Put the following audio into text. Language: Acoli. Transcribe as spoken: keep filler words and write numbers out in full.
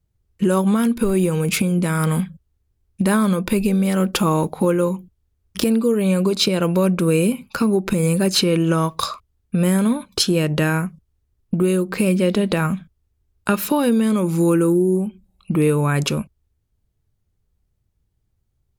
Lok man pe oyomo cwiny dano. Dano pe gimito to kolo. Gin guringo gucito bot dwe ka gupenye ka cal lok meno tye ada. Dwe okej adada. Afoy meno obwolowu, dwe owaco.